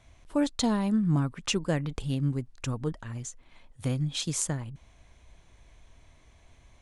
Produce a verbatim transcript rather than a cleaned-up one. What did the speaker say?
For a time, Margaret regarded him with troubled eyes. Then she sighed.